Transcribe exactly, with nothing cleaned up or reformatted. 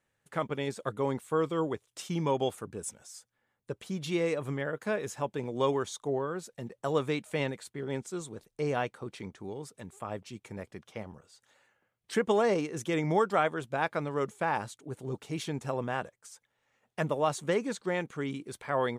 Companies are going further with T-Mobile for Business. The P G A of America is helping lower scores and elevate fan experiences with A I coaching tools and five G connected cameras. triple A is getting more drivers back on the road fast with location telematics. And the Las Vegas Grand Prix is powering